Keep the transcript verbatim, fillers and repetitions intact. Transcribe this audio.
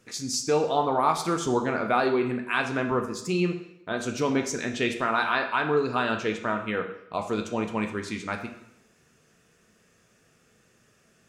Mixon's still on the roster, so we're going to evaluate him as a member of his team. And so Joe Mixon and Chase Brown. I, I, I'm really high on Chase Brown here uh, for the twenty twenty-three season. I think